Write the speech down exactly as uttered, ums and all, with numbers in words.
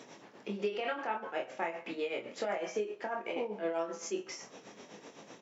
they cannot come at five P M so I said come at around six